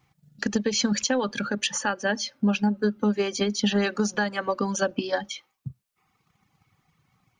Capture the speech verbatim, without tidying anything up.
Gdyby się chciało trochę przesadzać, można by powiedzieć, że jego zdania mogą zabijać.